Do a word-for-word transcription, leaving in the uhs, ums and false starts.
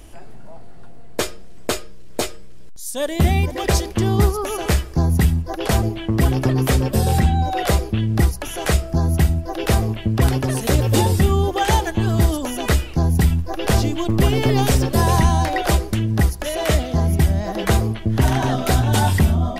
Said it ain't what you do.